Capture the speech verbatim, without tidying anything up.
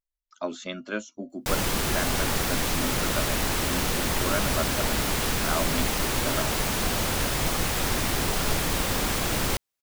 Els centres ocupen grans extensions de terreny i incorporen apartaments, generalment subterranis.